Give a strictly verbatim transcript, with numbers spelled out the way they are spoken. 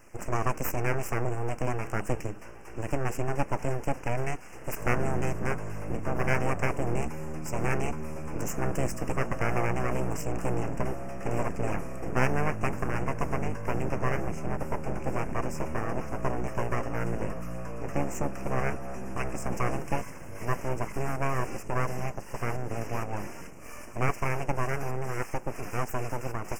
पिछवाड़ा की सेना में शामिल होने के लिए नकाफी थी, लेकिन मशीनों के प्रति उनके प्रेम ने इस काम में उन्हें इतना निपुण बना दिया था कि उन्हें सेना ने दुश्मन की स्थिति का पता लगाने वाली मशीन के नियंत्रण के लिए रख लिया। बाद में वो टैंक कमांडर तो बने, ट्रेनिंग के दौरान मशीनों के प्रति उनकी जानकारी से प्रभावित होकर उन्हें कई बार इनाम मिले। लेकिन शूट के दौरान टैंक के संचालन के वक्त में जख्मी हो गए और उसके बाद उन्हें अस्पताल में भेज दिया गया। इलाज कराने के दौरान उन्होंने वहाँ तक कुछ घाव सैनिकों की बातें